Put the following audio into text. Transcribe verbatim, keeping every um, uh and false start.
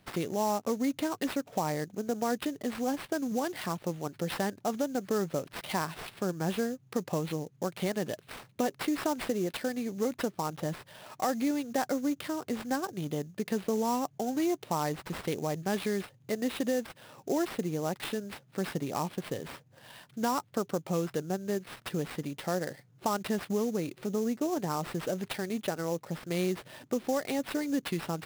state law, a recount is required when the margin is less than one-half of one percent of the number of votes cast for a measure, proposal, or candidates. But Tucson City Attorney Rota Fontes arguing that a recount is not needed because the law only applies to statewide measures, initiatives, or city elections for city offices, not for proposed amendments to a city charter. Fontes will wait for the legal analysis of Attorney General Chris Mayes before answering the Tucson